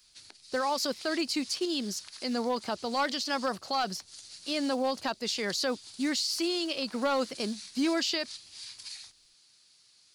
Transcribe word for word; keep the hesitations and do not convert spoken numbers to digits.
There are also thirty-two teams in the World Cup, the largest number of clubs in the World Cup this year. So you're seeing a growth in viewership,